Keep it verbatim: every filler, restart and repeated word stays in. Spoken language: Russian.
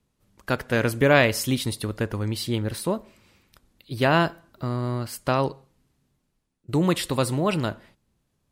как-то разбираясь с личностью вот этого месье Мерсо, я э, стал думать, что, возможно,